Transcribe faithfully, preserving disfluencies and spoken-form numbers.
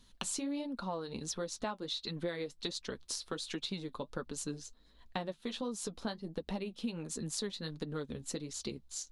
Assyrian colonies were established in various districts for strategical purposes, and officials supplanted the petty kings in certain of the northern city-states.